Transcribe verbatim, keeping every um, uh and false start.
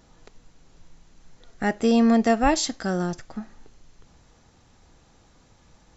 а ты ему давай шоколадку